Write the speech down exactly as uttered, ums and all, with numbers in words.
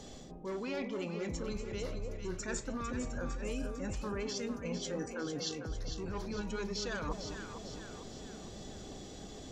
where we are getting mentally fit with testimonies of faith, inspiration, and transformation. We hope you enjoy the show.